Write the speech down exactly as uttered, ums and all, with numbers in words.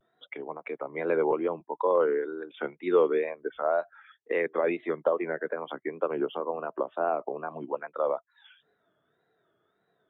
que bueno, que también le devolvía un poco el, el sentido de, de esa eh, tradición taurina que tenemos aquí en Tomelloso, con una plaza con una muy buena entrada.